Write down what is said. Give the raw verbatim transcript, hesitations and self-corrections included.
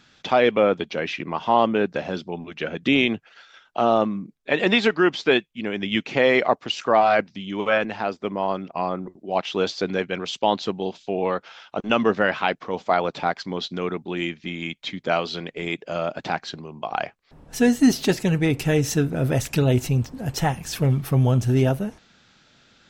Taiba, the Jaish-e-Mohammed, the Hezbollah Mujahideen. Um, and, and these are groups that, you know, in the U K are proscribed. The U N has them on, on watch lists, and they've been responsible for a number of very high-profile attacks, most notably the two thousand eight uh, attacks in Mumbai. So is this just going to be a case of, of escalating attacks from, from one to the other?